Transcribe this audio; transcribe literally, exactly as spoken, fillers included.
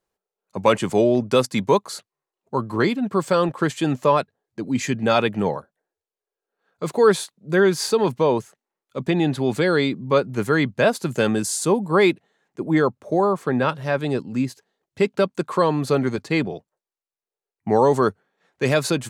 A bunch of old, dusty books, or great and profound Christian thought that we should not ignore? Of course, there is some of both. Opinions will vary, but the very best of them is so great that we are poorer for not having at least picked up the crumbs under the table. Moreover, they have such